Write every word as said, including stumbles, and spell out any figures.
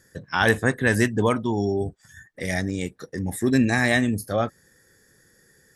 على فكرة زد برضو يعني ك- المفروض انها يعني مستواها